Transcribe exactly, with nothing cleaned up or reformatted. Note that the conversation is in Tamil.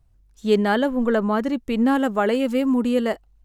என்னால உங்கள மாதிரி பின்னால வளையவே முடியல.